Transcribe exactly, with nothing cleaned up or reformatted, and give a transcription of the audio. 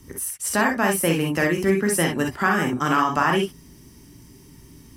Start by saving thirty-three percent with Prime on all body,